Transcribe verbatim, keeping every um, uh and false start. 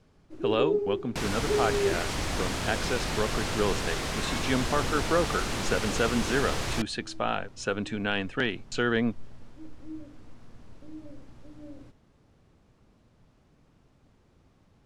Hello, welcome to another podcast from Access Brokerage Real Estate. This is Jim Parker, broker, seven seven zero, two six five, seven two nine three, serving